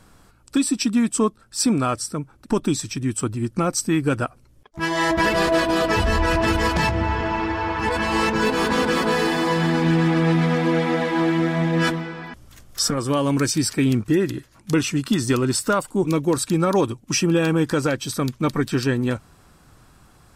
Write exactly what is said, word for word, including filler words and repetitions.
в тысяча девятьсот семнадцатом по тысяча девятьсот девятнадцатые года. С развалом Российской империи большевики сделали ставку на горские народы, ущемляемые казачеством на протяжении